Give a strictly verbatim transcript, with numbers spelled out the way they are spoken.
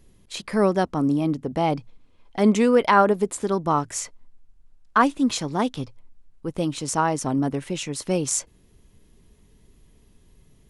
She curled up on the end of the bed and drew it out of its little box. "I think she'll like it," with anxious eyes on Mother Fisher's face.